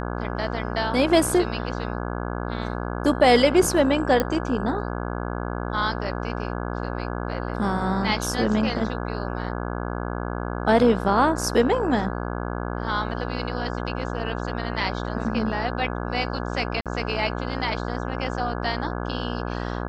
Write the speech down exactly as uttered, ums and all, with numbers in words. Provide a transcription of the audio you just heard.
ठंडा ठंडा। नहीं वैसे स्विमिंग की स्विमिंग। तू पहले भी स्विमिंग करती थी ना? हाँ करती थी स्विमिंग पहले। हाँ नेशनल्स खेल कर... चुकी हूँ मैं। अरे वाह स्विमिंग में। हाँ मतलब यूनिवर्सिटी की तरफ से मैंने नेशनल्स खेला है, बट मैं कुछ सेकंड से गई। एक्चुअली नेशनल्स में कैसा होता है ना कि